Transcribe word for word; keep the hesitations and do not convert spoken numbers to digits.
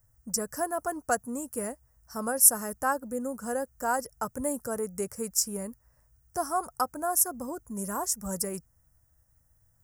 जखन अपन पत्नीकेँ हमर सहायताक बिनु घरक काज अपनहि करैत देखैत छियनि तऽ हम अपनासँ बहुत निराश भऽ जाइत छी।